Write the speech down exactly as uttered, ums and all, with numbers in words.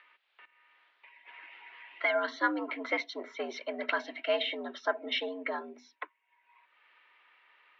There are some inconsistencies in the classification of submachine guns.